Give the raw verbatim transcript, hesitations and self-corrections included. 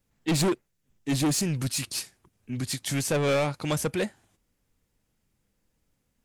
Et je et j'ai aussi une boutique. Une boutique, tu veux savoir comment ça s'appelait?